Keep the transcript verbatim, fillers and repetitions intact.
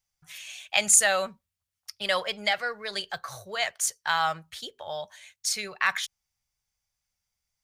And so, you know, it never really equipped um, people to actually